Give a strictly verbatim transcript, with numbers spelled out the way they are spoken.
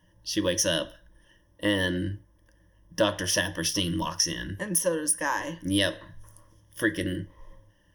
She wakes up, and Doctor Saperstein walks in. And so does Guy. Yep. Freaking